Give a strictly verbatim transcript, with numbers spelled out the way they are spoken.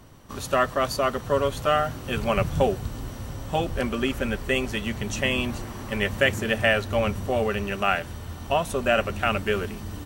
The Starcross Saga Protostar is one of hope. Hope and belief in the things that you can change and the effects that it has going forward in your life. Also that of accountability.